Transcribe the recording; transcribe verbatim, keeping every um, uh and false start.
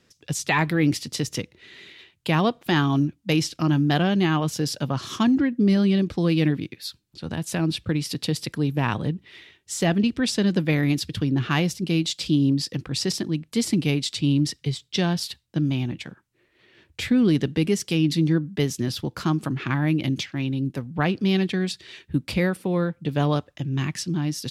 a staggering statistic. Gallup found, based on a meta-analysis of one hundred million employee interviews, so that sounds pretty statistically valid, seventy percent of the variance between the highest engaged teams and persistently disengaged teams is just the manager. Truly, the biggest gains in your business will come from hiring and training the right managers who care for, develop, and maximize the